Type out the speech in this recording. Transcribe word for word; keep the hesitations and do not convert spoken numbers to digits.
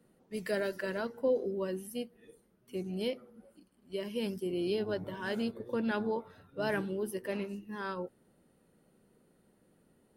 Bigaragara ko uwazitemye yahengereye badahari kuko nabo baramubuze kandi ntawe